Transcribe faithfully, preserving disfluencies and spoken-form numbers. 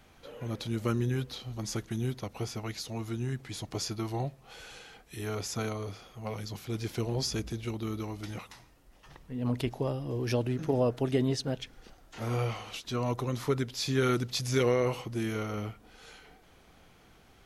On a tenu vingt minutes, vingt-cinq minutes. Après, c'est vrai qu'ils sont revenus et puis ils sont passés devant. Et euh, ça, euh, voilà, ils ont fait la différence. Ça a été dur de, de revenir. Il a manqué quoi aujourd'hui pour, pour le gagner ce match ? euh, Je dirais encore une fois des, petits, euh, des petites erreurs, des, euh,